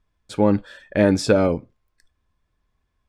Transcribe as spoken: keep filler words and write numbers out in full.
one. And so